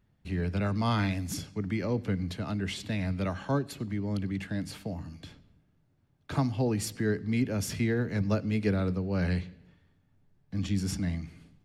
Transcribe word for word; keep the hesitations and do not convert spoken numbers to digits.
here, that our minds would be open to understand, that our hearts would be willing to be transformed. Come, Holy Spirit, meet us here and let me get out of the way. In Jesus' name.